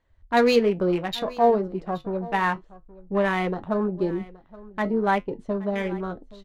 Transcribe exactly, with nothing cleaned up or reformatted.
I really believe I shall really always be talking of Bath when I am at home again. I do like it so very much.